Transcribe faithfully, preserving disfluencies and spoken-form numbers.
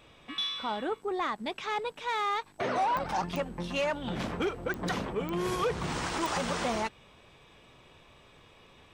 ขอรูปกุหลาบนะคะนะคะขอเข้มเข้มจับรูปไอ้มดแดง